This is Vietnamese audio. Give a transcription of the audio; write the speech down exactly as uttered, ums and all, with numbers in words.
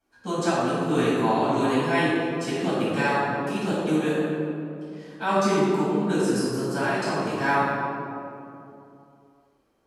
tôn trọng những người có lối đánh hay, chiến thuật đỉnh cao, kỹ thuật điêu luyện. Ao chuyền cũng được sử dụng rộng rãi trong thể thao.